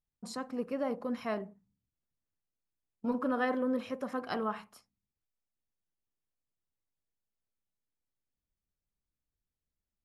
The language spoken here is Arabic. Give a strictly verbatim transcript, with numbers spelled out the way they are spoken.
شكل كده هيكون حلو. ممكن اغير لون الحيطة فجأة لوحدي.